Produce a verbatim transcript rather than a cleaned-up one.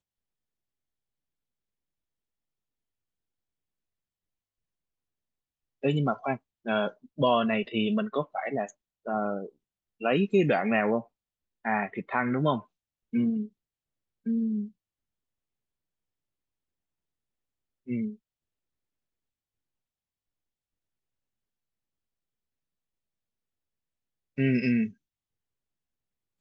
Ê, nhưng mà khoan, ờ, bò này thì mình có phải là ờ, lấy cái đoạn nào không? À, thịt thăn đúng không? Ừ, ừ, ừ, ừ, ừ.